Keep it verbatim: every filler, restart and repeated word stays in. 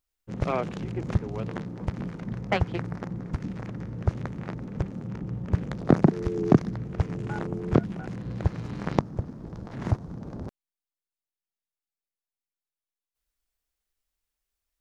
Uh, can you give me the weather report? Thank you.